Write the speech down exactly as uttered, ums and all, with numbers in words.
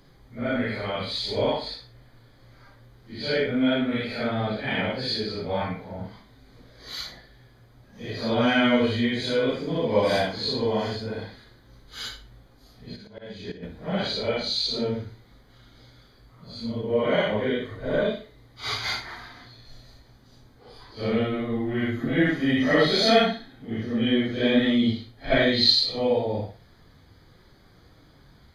memory card slot. You take the memory card out, this is the blank one. It allows you to lift the motherboard out, because otherwise the it's wedged in. Right, so that's, um, that's the motherboard out, I'll get it prepared. So we've removed the processor, we've removed any paste or